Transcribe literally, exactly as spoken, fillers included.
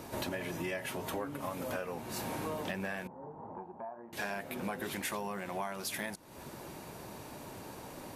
to measure the actual torque on the pedals. And then there's a battery pack, a microcontroller, and a wireless transmitter.